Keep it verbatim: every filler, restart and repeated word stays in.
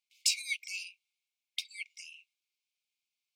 toward thee, toward thee.